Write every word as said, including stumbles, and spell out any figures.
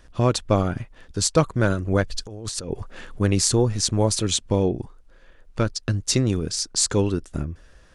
Hard by, the stockman wept also when he saw his master's bowl, but Antinous scolded them.